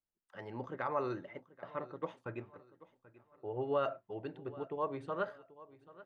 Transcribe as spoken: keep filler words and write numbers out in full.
يعني المخرج عمل حته حركه تحفه جدا، وهو وبنته بتموت وهو بيصرخ،